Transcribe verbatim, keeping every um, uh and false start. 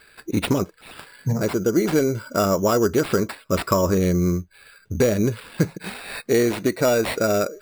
each month. Yeah. I said, the reason uh, why we're different, let's call him Ben, is because uh,